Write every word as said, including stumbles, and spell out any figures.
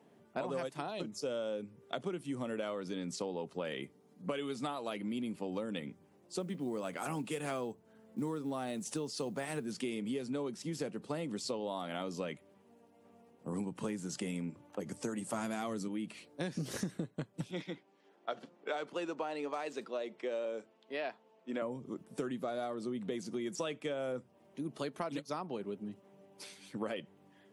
I don't Although have time. I put, uh, I put a few hundred hours in in solo play, but it was not like meaningful learning. Some people were like, I don't get how Northernlion's still so bad at this game. He has no excuse after playing for so long. And I was like, Arumba plays this game like thirty-five hours a week. I, I play The Binding of Isaac like, uh, yeah, you know, thirty-five hours a week, basically. It's like, uh, dude, play Project you know, Zomboid with me. Right.